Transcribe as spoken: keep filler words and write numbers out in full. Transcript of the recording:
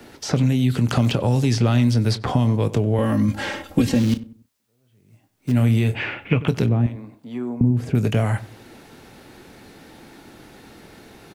suddenly you can come to all these lines in this poem about the worm within. You know, you look at the line, you move through the dark.